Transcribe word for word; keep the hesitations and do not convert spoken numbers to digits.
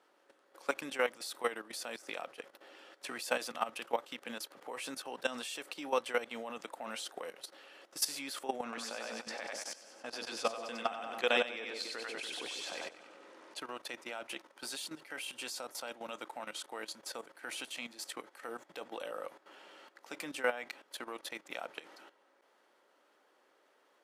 Click and drag the square to resize the object. To resize an object while keeping its proportions, hold down the Shift key while dragging one of the corner squares. This is useful when resizing text, as it is often not a good idea to stretch or squish type. To rotate the object, position the cursor just outside one of the corner squares until the cursor changes to a curved double arrow. Click and drag to rotate the object.